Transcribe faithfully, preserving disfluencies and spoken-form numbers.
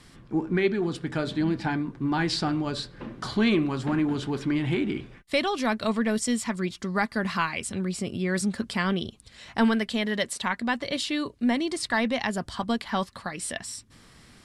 Maybe it was because the only time my son was clean was when he was with me in Haiti. Fatal drug overdoses have reached record highs in recent years in Cook County. And when the candidates talk about the issue, many describe it as a public health crisis.